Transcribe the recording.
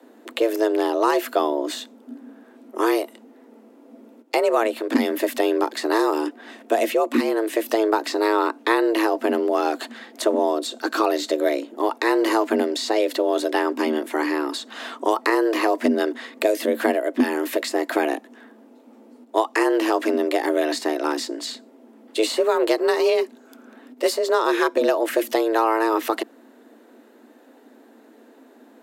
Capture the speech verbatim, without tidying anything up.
give them their life goals, right? Anybody can pay them fifteen bucks an hour, but if you're paying them fifteen bucks an hour and helping them work towards a college degree, or and helping them save towards a down payment for a house, or and helping them go through credit repair and fix their credit, or and helping them get a real estate license. Do you see what I'm getting at here? This is not a happy little fifteen dollars an hour fucking...